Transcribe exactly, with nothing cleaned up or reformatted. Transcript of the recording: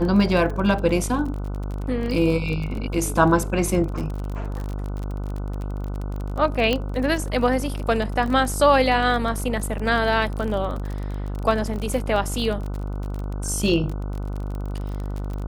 dejándome llevar por la pereza, mm. eh, está más presente. Ok, entonces vos decís que cuando estás más sola, más sin hacer nada, es cuando, cuando sentís este vacío. Sí.